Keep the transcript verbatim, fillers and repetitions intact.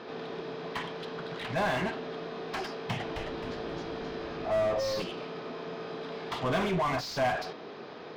Then, uh, let's see. Well, then we want to set